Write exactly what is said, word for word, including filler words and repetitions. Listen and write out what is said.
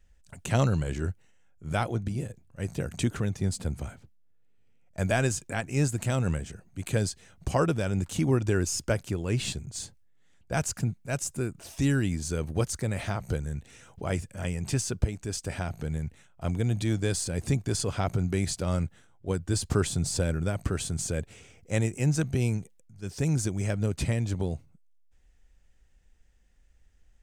a countermeasure, that would be it right there, two Corinthians ten five. And that is that is the countermeasure, because part of that, and the key word there is speculations. That's that's the theories of what's going to happen, and I, I anticipate this to happen, and I'm going to do this. I think this will happen based on what this person said or that person said. And it ends up being the things that we have no tangible